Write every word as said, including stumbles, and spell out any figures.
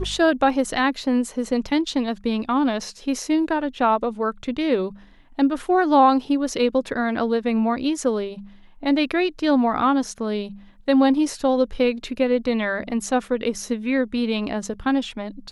showed by his actions his intention of being honest, he soon got a job of work to do, and before long he was able to earn a living more easily, and a great deal more honestly, than when he stole the pig to get a dinner and suffered a severe beating as a punishment.